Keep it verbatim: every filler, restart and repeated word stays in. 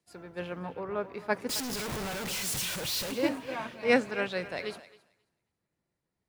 sobie bierzemy urlop i faktycznie z roku na rok jest drożej. Jest drożej. Jest drożej, tak.